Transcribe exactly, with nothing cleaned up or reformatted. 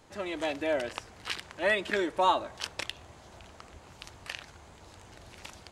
Antonio Banderas. I didn't kill your father.